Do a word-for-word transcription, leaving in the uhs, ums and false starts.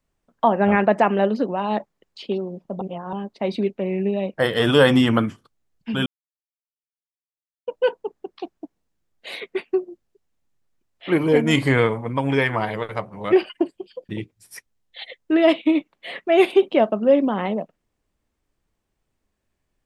ออกจากงานประครับจำแล้วรู้สึกว่าชิลสบายมากใช้ชีวิตไปเรื่อยไอ้ไอ้เรื่อยนี่มันเรื่อยๆ ๆ เรื่อยนี่คือมันต้องเลื่อยไม้ป่ะครับหรือว่าดีเรื่อยไม่ไม่เกี่ยวกับเรื่อยไม้แบบ